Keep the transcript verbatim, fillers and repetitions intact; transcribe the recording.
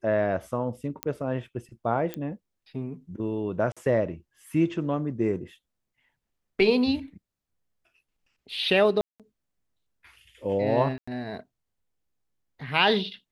é, são cinco personagens principais, né? Sim. Do, da série. Cite o nome deles. Penny, Sheldon, Ó, é, Raj